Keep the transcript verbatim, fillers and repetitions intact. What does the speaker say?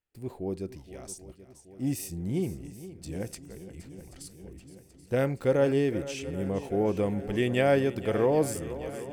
выходят ясно, и с ними дядька их морской. Там королевич мимоходом пленяет грозных,